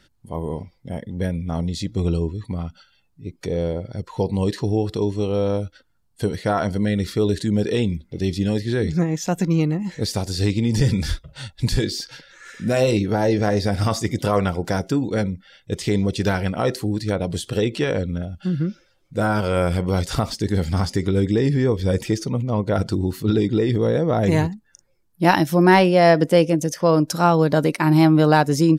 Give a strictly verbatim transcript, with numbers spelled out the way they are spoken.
Wow, ja, ik ben nou niet supergelovig, maar ik uh, heb God nooit gehoord over... Uh, ga en vermenigvuldigt u met één. Dat heeft hij nooit gezegd. Nee, staat er niet in, hè? Dat staat er zeker niet in. Dus nee, wij, wij zijn hartstikke trouw naar elkaar toe. En hetgeen wat je daarin uitvoert, ja, dat bespreek je. En uh, mm-hmm. daar uh, hebben wij het hartstikke, een hartstikke leuk leven. Joh. We zeiden gisteren nog naar elkaar toe. Hoeveel leuk leven wij hebben eigenlijk. Ja. Ja, en voor mij uh, betekent het gewoon trouwen dat ik aan hem wil laten zien